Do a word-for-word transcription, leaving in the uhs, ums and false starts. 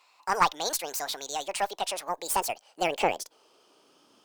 Unlike mainstream social media, your trophy pictures won't be censored. They're encouraged.